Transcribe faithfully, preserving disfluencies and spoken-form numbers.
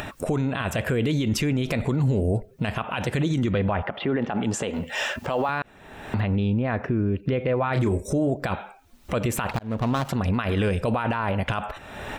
คุณอาจจะเคยได้ยินชื่อนี้กันคุ้นหูนะครับอาจจะเคยได้ยินอยู่บ่อยๆกับชื่อเรือนจำอินเสงเพราะว่าแห่งนี้เนี่ยคือเรียกได้ว่าอยู่คู่กับประวัติศาสตร์การเมืองพม่าสมัยใหม่เลยก็ว่าได้นะครับ